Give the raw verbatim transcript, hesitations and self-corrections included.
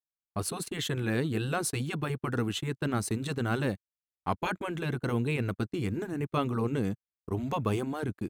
அசோசியேஷன்ல எல்லாம் செய்ய பயப்படுற விஷயத்த நான் செஞ்சதுனால அபார்ட்மெண்ட்ல இருக்கறவங்க என்னப் பத்தி என்ன நினைப்பாங்களோன்னு ரொம்ப பயமா இருக்கு.